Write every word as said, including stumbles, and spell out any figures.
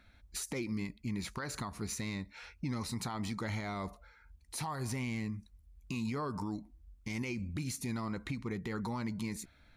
statement in his press conference saying, you know, sometimes you could have Tarzan in your group and they beasting on the people that they're going against.